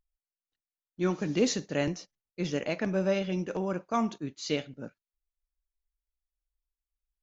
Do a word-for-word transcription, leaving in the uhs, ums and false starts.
Jonker dizze trend is der ek in beweging de oare kant út sichtber.